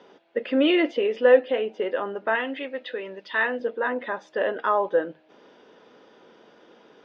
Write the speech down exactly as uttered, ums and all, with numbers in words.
The community is located on the boundary between the towns of Lancaster and Alden.